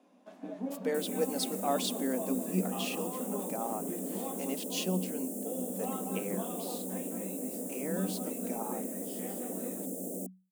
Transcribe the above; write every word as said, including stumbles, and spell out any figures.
bears witness with our spirit that we are children of God. And if children, then heirs. Heirs of God.